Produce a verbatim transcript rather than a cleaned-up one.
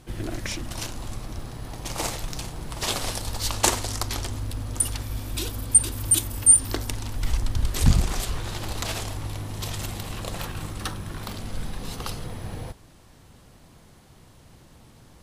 in action.